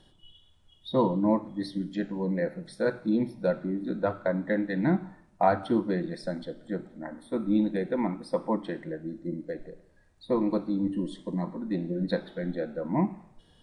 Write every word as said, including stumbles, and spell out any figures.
So note this widget only affects the themes, that is the content in a archive pages అని చెప్పి చెప్తున్నాడు. So దీనికైతే మనకు support చేయట్లేదు ఈ థీమ్కి అయితే. సో ఇంకో థీమ్ చూసుకున్నప్పుడు దీని గురించి ఎక్స్ప్లెయిన్ చేద్దాము.